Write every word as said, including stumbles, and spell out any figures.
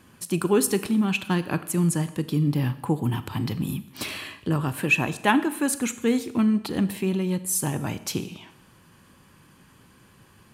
Das ist die größte Klimastreikaktion seit Beginn der Corona-Pandemie. Laura Fischer, ich danke fürs Gespräch und empfehle jetzt Salbei-Tee.